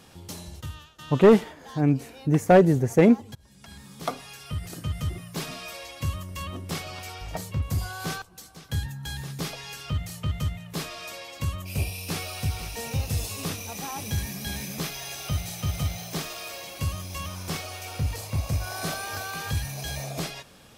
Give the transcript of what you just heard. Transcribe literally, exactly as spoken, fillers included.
Okay, and this side is the same.